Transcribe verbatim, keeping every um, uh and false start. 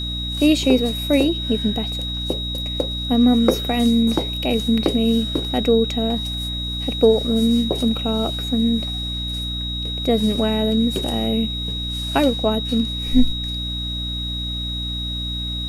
These shoes were free, even better. My mum's friend gave them to me. Her daughter had bought them from Clarks and doesn't wear them, so I required them.